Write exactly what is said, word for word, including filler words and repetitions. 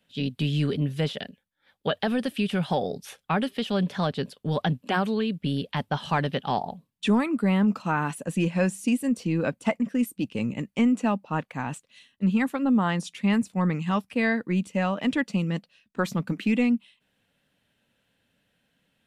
do you envision? Whatever the future holds, artificial intelligence will undoubtedly be at the heart of it all. Join Graham Class as he hosts Season two of Technically Speaking, an Intel podcast, and hear from the minds transforming healthcare, retail, entertainment, personal computing,